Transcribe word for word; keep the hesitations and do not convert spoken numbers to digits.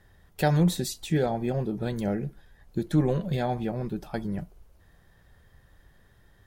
Carnoules se situe à environ de Brignoles, de Toulon et à environ de Draguignan.